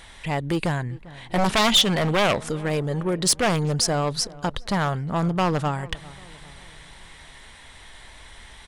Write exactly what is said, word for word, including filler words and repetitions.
had begun, and the fashion and wealth of Raymond were displaying themselves uptown on the boulevard.